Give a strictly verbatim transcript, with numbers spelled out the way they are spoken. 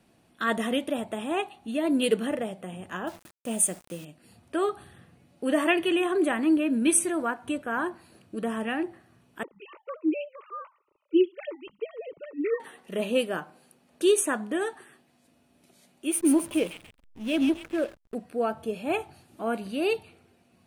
आधारित रहता है या निर्भर रहता है, आप कह सकते हैं। तो उदाहरण के लिए हम जानेंगे मिश्र वाक्य का उदाहरण। अध्यापक ने कहा कि कल विद्यालय बंद रहेगा कि शब्द इस मुख्य ये मुख्य उपवाक्य है और ये